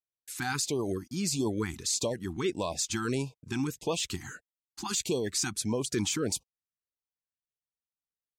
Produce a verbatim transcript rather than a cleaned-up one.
Faster or easier way to start your weight loss journey than with PlushCare. PlushCare accepts most insurance